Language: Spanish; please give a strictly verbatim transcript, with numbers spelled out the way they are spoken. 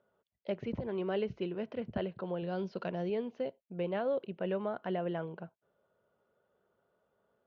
Existen animales silvestres tales como el ganso canadiense, venado y paloma ala blanca.